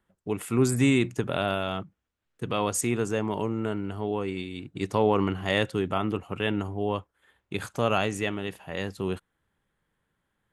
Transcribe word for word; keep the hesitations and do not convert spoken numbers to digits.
والفلوس دي بتبقى تبقى وسيلة زي ما قلنا ان هو ي- يطور من حياته ويبقى عنده الحرية ان هو يختار عايز يعمل ايه في حياته.